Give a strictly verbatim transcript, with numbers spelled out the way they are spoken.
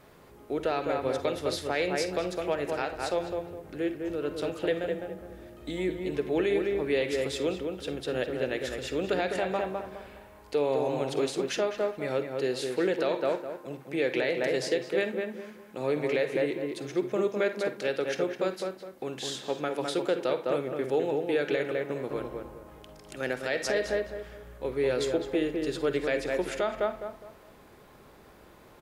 Oder was ganz was Feines, ganz kleine Drahtzahnlöten oder Zahnklemmen. Ich in der Poli habe ich eine Exkursion, sind mit, so einer, mit einer Exkursion dahergekommen. Da haben wir uns alles angeschaut, mir hat das volle Tag und bin gleich interessiert gewesen. Dann habe ich mich gleich für die, zum Schnuppern angemeldet, habe drei Tage geschnuppert und habe mir einfach so getaugt, habe mich bewogen und bin gleich noch genommen worden. In meiner Freizeit habe ich als Hobby das Rote Kreuz im Kopf stehen.